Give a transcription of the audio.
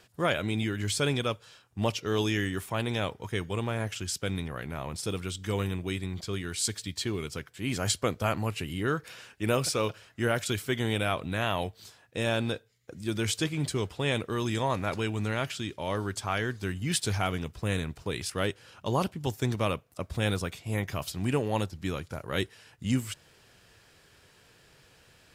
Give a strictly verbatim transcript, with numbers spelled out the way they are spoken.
Right. I mean, you're you're setting it up much earlier. You're finding out, okay, what am I actually spending right now? Instead of just going and waiting until you're sixty-two and it's like, geez, I spent that much a year, you know? So you're actually figuring it out now. And they're sticking to a plan early on. That way, when they actually are retired, they're used to having a plan in place, right? A lot of people think about a, a plan as like handcuffs, and we don't want it to be like that, right? You've